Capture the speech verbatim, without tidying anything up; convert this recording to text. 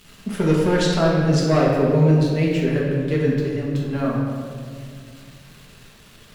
For the first time in his life, a woman's nature had been given to him to know.